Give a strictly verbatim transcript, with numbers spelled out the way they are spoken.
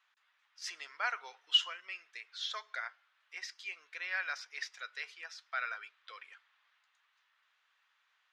Sin embargo, usualmente Sokka es quien crea las estrategias para la victoria.